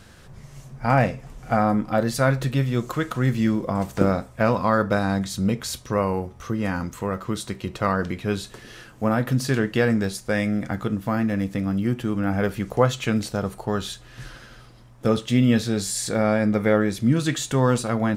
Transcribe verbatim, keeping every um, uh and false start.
Hi, um, I decided to give you a quick review of the L R Baggs Mix Pro preamp for acoustic guitar, because when I considered getting this thing, I couldn't find anything on YouTube, and I had a few questions that, of course, those geniuses uh, in the various music stores I went